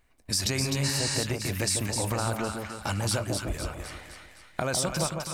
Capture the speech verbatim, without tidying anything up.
Zřejmě se tedy i vesmír ovládl a nezauběl. Ale sotva